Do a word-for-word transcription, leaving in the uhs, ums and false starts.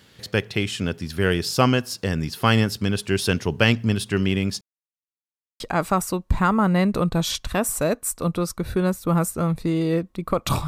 expectation at these various summits and these finance minister, central bank minister meetings. Einfach so permanent unter Stress setzt und du das Gefühl hast, du hast irgendwie die Kontrolle